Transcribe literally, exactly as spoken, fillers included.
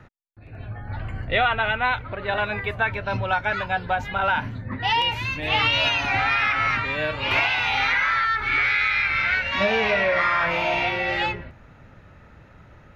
Ayo anak-anak, perjalanan kita kita mulakan dengan basmalah. Bismillahirrahmanirrahim.